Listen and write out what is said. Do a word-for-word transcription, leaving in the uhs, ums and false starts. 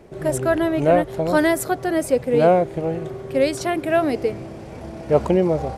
کس کار نمیکنه؟ خانه از خودتان است یا کرایه؟ نه کرایه. کرایه چند کرا میده؟ یکنیم هزار.